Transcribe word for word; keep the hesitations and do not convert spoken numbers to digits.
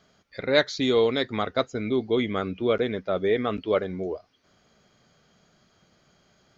Erreakzio honek markatzen du goi mantuaren eta behe mantuaren muga.